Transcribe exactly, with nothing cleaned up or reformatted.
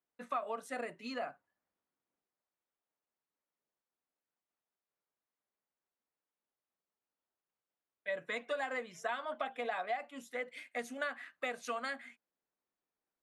el favor se retira. Perfecto, la revisamos para que la vea que usted es una persona